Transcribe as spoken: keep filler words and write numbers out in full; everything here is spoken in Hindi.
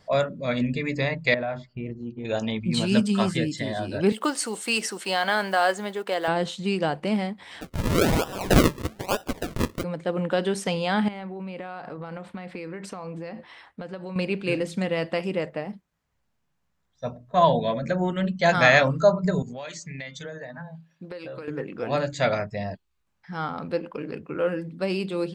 और अ, इनके भी तो हैं कैलाश खेर जी के गाने भी जी, मतलब जी, काफ़ी जी, अच्छे जी, हैं जी। अगर बिल्कुल सूफ़ी सूफ़ियाना अंदाज़ में जो कैलाश जी गाते हैं तो मतलब उनका जो सैयां है वो मेरा one of my favourite songs है। मतलब वो मेरी प्लेलिस्ट में रहता ही रहता है। सबका होगा मतलब वो उन्होंने क्या गाया हाँ, उनका मतलब वॉइस नेचुरल है ना, तो बिल्कुल, फिर बिल्कुल। बहुत अच्छा गाते हैं यार। हाँ, बिल्कुल, बिल्कुल और वही जो